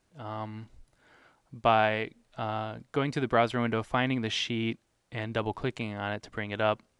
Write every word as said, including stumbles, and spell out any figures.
um, by uh, going to the browser window, finding the sheet, and double clicking on it to bring it up.